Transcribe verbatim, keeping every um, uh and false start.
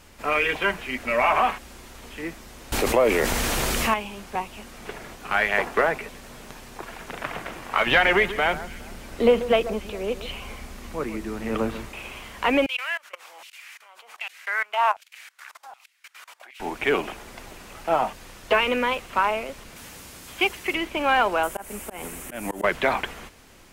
How are you, sir? Chief Naraha. Chief? It's a pleasure. Hi, Hank Brackett. Hi, Hank Brackett. I'm Johnny Rich, ma'am. Liz Blake, Mister Rich. What are you doing here, Liz? I'm in the oil business. I just got burned out. People were killed. Oh. Dynamite, fires. Six producing oil wells up in flames. And were wiped out.